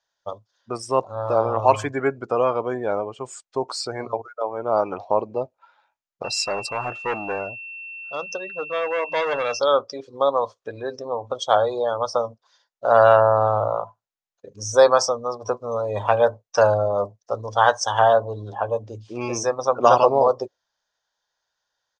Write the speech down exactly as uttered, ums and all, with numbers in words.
فاهم. بالضبط، يعني الحوار فيه آآ debate بطريقة غبية، أنا باشوف talks هنا إمم. وهنا وهنا عن الحوار ده، بس يعني صباح الفل يعني. أنت ليك في دماغك بقى معظم الأسئلة اللي بتيجي في دماغنا ف بالليل دي ما بتكونش حقيقية، يعني مثلًا آآ إزاي مثلًا الناس بتبني حاجات ناطحات سحاب الحاجات دي، إمم، إزاي مثلًا بتاخد الأهرامات. مواد